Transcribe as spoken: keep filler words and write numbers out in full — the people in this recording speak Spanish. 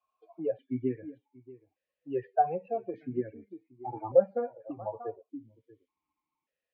y aspilleras, y están hechas de sillares, argamasa y mortero.